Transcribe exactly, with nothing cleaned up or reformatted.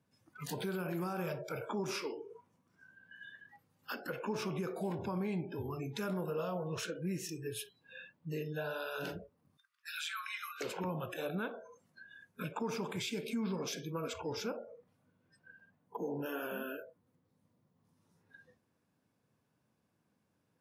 per poter arrivare al percorso, al percorso di accorpamento all'interno dell'autoservizi del, dell'asilo nido della scuola materna, percorso che si è chiuso la settimana scorsa con... Eh,